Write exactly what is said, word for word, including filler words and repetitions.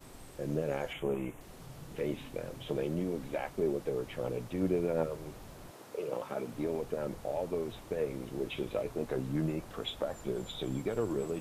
and then actually face them. So they knew exactly what they were trying to do to them, you know, how to deal with them, all those things, which is, I think, a unique perspective. So you get a really